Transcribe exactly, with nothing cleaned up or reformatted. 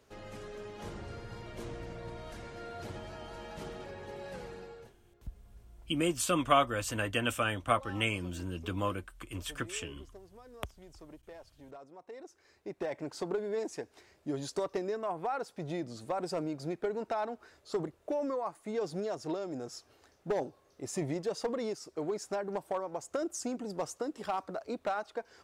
He made some progress in identifying proper names in the Demotic inscription. Sobre pesca, atividades mateiras e técnica de sobrevivência. E hoje estou atendendo a vários pedidos. Vários amigos me perguntaram sobre como eu afio as minhas lâminas. Bom, esse vídeo é sobre isso. Eu vou ensinar de uma forma bastante simples, bastante rápida e prática